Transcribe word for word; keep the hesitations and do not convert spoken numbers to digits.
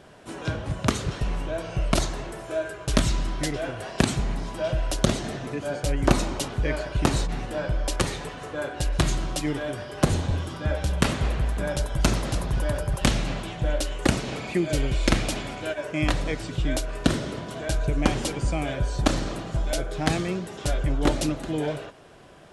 Beautiful. This is how you execute. Beautiful. Pugilist and execute to master the science of timing and walking the floor